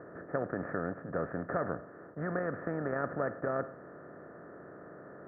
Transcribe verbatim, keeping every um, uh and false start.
health insurance doesn't cover. You may have seen the Aflac duck